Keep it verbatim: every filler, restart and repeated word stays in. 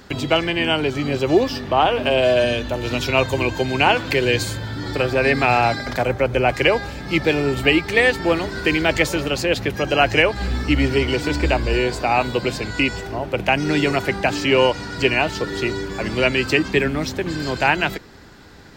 Principalment eren les línies de bus, val? Eh, tant les nacional com el comunal, que les traslladem a carrer Prat de la Creu, i per als vehicles, bueno, tenim aquestes dreceres que és Prat de la Creu i Bisbe Iglesias, que també està en doble sentit, no? Per tant, no hi ha una afectació general, sí, Avinguda Meritxell, però no estem notant afectació.